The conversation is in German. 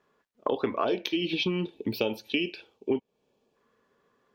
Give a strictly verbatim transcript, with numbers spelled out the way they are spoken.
Auch im Altgriechischen, im Sanskrit und